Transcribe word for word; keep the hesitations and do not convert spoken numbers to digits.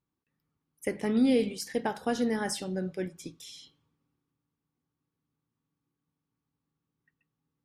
Cette famille est illustrée par trois générations d'hommes politiques.